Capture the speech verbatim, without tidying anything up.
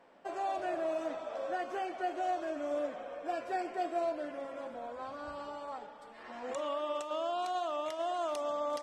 Come noi, la gente come noi, la gente come noi non molla mai. Oh, oh, oh.